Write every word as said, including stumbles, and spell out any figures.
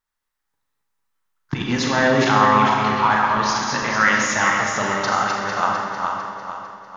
The Israeli army occupied most of the area south of the Litani River.